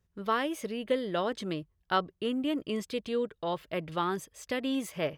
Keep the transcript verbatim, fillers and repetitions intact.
Viceregal laws में अब Indian institute of advance studies है।